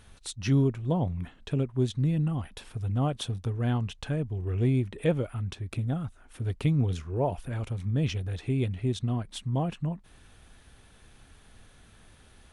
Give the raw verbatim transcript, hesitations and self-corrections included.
It dured long, till it was near night, for the knights of the Round Table relieved ever unto King Arthur, for the king was wroth out of measure that he and his knights might not